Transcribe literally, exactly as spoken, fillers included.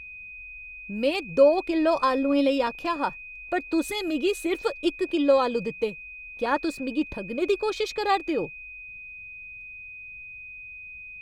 में दो किलो आलुएं लेई आखेआ हा पर तुसें मिगी सिर्फ इक किलो आलू दित्ते! क्या तुस मिगी ठग्गने दी कोशश करा 'रदे ओ?